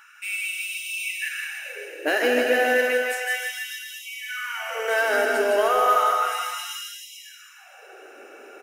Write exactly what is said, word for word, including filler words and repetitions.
أإذا متنا ترابا